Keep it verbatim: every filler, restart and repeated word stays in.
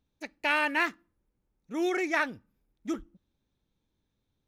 จัดการนะรู้หรือยังหยุด